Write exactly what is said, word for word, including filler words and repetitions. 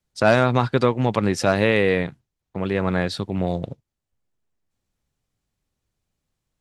¿Sabes? Más que todo como aprendizaje, ¿cómo le llaman a eso? Como